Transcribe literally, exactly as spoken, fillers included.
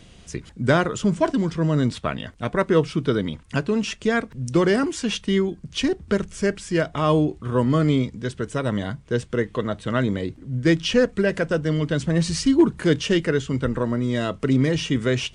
Dar sunt foarte mulți români în Spania, aproape opt sute de mii. Atunci chiar doream să știu ce percepție au românii despre țara mea, despre connaționalii mei, de ce pleacă atât de mult în Spania. Și sigur că cei care sunt în România primesc și vești